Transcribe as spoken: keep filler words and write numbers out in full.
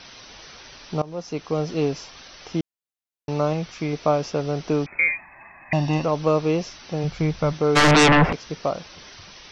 Number sequence is T nine three five seven two and date of birth is twenty-three February nineteen sixty-five.